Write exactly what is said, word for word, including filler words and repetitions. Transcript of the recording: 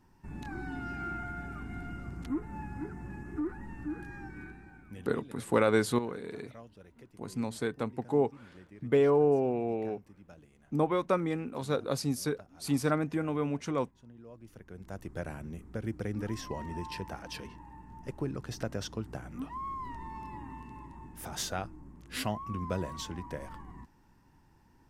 Pero pues fuera de eso, eh, pues no sé, tampoco veo, no veo también, o sea, sincer- sinceramente yo no veo mucho la... Sono i luoghi frequentati per anni per riprendere i suoni dei cetacei. È quello che state ascoltando. Fa ça, chant d'une baleine solitaire.